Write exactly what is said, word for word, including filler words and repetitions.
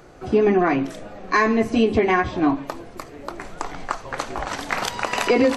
Human rights. Amnesty International. It is